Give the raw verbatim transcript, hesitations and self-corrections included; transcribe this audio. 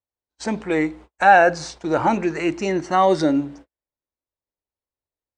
simply adds to the one hundred eighteen thousand